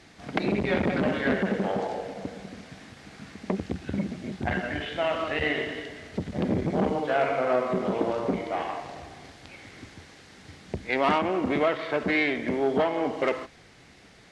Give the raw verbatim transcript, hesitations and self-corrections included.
Media appears to fall. And Krishna says in the fourth chapter of the Bhagavad Gita, Imam vivasati yugam prap